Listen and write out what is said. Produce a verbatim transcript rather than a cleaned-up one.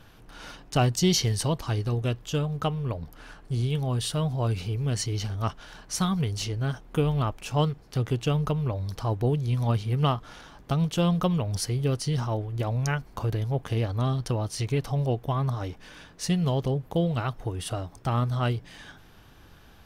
就係之前所提到嘅張金龍以外傷害險嘅事情啊。三年前呢，姜立春就叫張金龍投保意外險啦。等張金龍死咗之後，又呃佢哋屋企人啦，就話自己通過關係先攞到高額賠償，但係